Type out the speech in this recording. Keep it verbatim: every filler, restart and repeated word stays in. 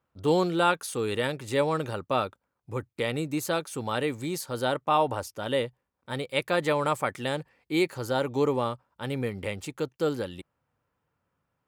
दोन लाख सोयऱ्यांक जेवण घालपाक भट्ट्यांनी दिसाक सुमारे वीस हजार पाव भाजताले आनी एका जेवणा फाटल्यान एक हजार गोरवां आनी मेंढ्यांची कत्तल जाल्ली.